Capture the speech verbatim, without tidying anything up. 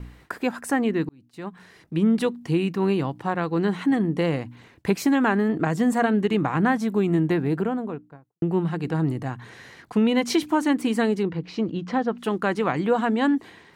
크게 확산이 되고 있죠. 민족 대이동의 여파라고는 하는데 백신을 맞은, 맞은 사람들이 많아지고 있는데 왜 그러는 걸까 궁금하기도 합니다. 국민의 칠십 퍼센트 이상이 지금 백신 이 차 접종까지 완료하면